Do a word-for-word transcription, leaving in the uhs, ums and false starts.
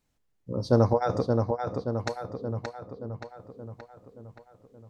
عشان اخواته عشان اخواته عشان اخواته عشان اخواته عشان اخواته عشان اخواته عشان اخواته